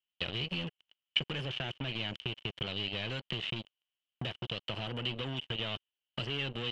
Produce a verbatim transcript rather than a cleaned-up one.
a végén, és akkor ez a srác megjelent két héttel a vége előtt, és így befutott a harmadikba úgy, hogy a, az élboly